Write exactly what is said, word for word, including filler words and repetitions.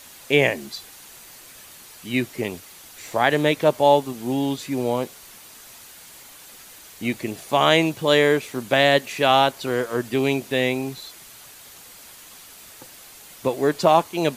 And you can try to make up all the rules you want. You can fine players for bad shots or, or doing things. But we're talking